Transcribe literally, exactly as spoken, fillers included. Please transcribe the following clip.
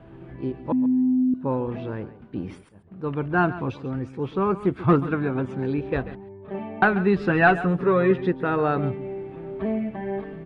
i položaj pisca. Dobar dan, poštovani slušalci, pozdravljam vas Meliha Avdića. Ja sam upravo iščitala